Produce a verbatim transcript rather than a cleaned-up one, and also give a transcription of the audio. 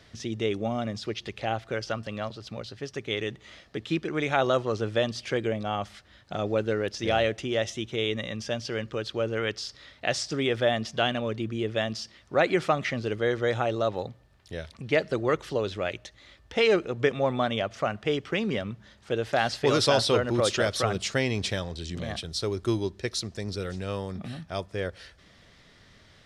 see day one and switch to Kafka or something else that's more sophisticated, but keep it really high level as events triggering off, uh, whether it's the yeah. IoT S D K and, and sensor inputs, whether it's S three events, DynamoDB events. Write your functions at a very, very high level. Yeah. Get the workflows right. Pay a, a bit more money up front. Pay premium for the fast fail. Well, this fast also bootstraps some of the training challenges you yeah. mentioned. So with Google, pick some things that are known mm-hmm. out there.